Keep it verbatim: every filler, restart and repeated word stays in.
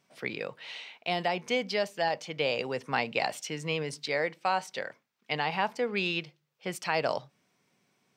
for you. And I did just that today with my guest. His name is Jared Foster, and I have to read his title